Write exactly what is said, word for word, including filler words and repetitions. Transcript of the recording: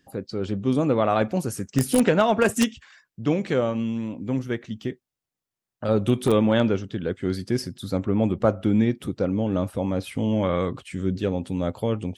En fait, j'ai besoin d'avoir la réponse à cette question canard en plastique. Donc, euh, donc je vais cliquer. Euh, d'autres moyens d'ajouter de la curiosité, c'est tout simplement de pas donner totalement l'information euh, que tu veux dire dans ton accroche. Donc,